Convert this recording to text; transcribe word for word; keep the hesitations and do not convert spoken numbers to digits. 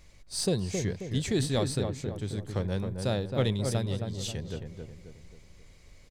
慎选，的确是要慎选，就是可能在二零零三年以前的